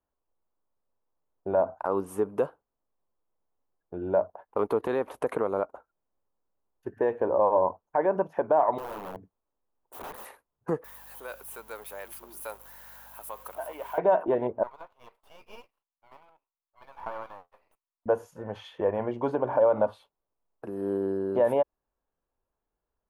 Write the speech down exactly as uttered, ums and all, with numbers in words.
لا. او الزبدة؟ لا. طب انت قلت لي هي بتتاكل ولا لا؟ بتتاكل، اه، حاجة انت بتحبها عموما يعني. لا تصدق مش عارف، طب استنى، هفكر اي هفكر حاجة يعني، أقول لك هي بتيجي من من الحيوانات، بس مش يعني مش جزء من الحيوان نفسه ال... يعني.